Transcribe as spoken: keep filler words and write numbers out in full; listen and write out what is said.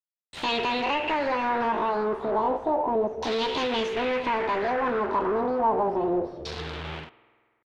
S'entendrà que hi ha una reincidència quan es cometen més d'una falta lleu en el termini de dos anys.